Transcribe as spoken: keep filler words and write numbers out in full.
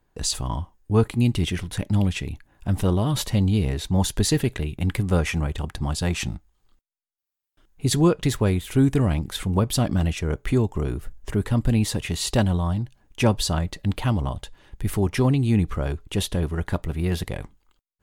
Thus far, working in digital technology, and for the last ten years more specifically in conversion rate optimization. He's worked his way through the ranks from website manager at PureGroove through companies such as Stenaline, JobSite and Camelot before joining Unipro just over a couple of years ago.